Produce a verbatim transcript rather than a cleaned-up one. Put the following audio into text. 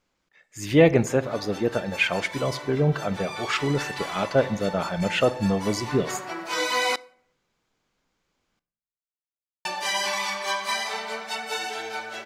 Swjaginzew absolvierte eine Schauspielausbildung an der Hochschule für Theater in seiner Heimatstadt Nowosibirsk.